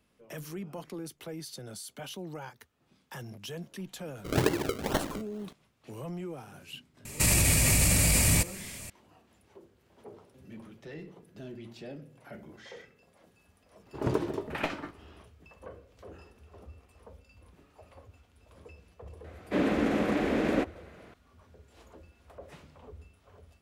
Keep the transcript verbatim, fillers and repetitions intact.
Every bottle is placed in a special rack and gently turned. It's called remuage. Mes bouteilles d'un huitième à gauche.